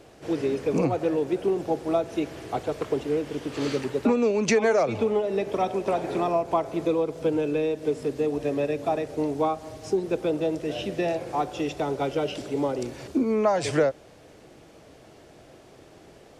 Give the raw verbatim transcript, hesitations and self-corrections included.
Este vorba de lovitul în populație, această conciliere între susținere de bugetar? Nu, nu, în general. Lovitul în electoratul tradițional al partidelor P N L, P S D, U D M R, care cumva sunt dependente și de acești angajați și primarii? N-aș vrea.